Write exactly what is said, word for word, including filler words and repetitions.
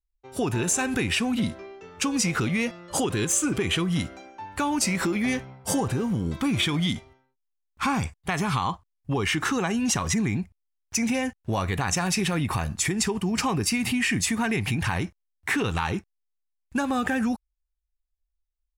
获得三倍收益；中级合约获得四倍收益；高级合约获得五倍收益。嗨，大家好，我是克莱因小精灵。今天我要给大家介绍一款全球独创的阶梯式区块链平台——克莱。那么该如